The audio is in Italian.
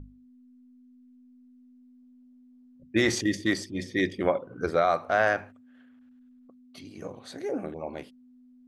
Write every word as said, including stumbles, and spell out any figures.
Sì, sì, sì, sì, sì, ci vo esat eh. Dio, sai che non gliel'ho mai